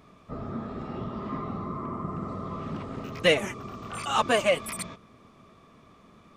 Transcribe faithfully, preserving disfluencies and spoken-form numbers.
There. Up ahead.